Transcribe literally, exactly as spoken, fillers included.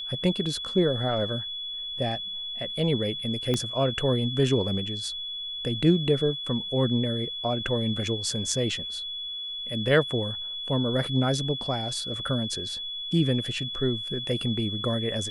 I think it is clear, however, that, at any rate in the case of auditory and visual images, they do differ from ordinary auditory and visual sensations, and therefore form a recognizable class of occurrences, even if it should prove that they can be regarded as